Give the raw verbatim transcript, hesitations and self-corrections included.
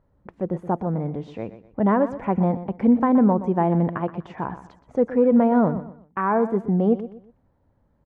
for the supplement industry. When I was pregnant, I couldn't find a multivitamin I could trust, so I created my own. Ours is made